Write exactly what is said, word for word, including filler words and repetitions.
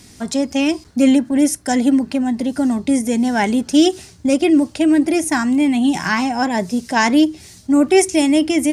पहुंचे थे। दिल्ली पुलिस कल ही मुख्यमंत्री को नोटिस देने वाली थी, लेकिन मुख्यमंत्री सामने नहीं आए और अधिकारी नोटिस लेने की जिद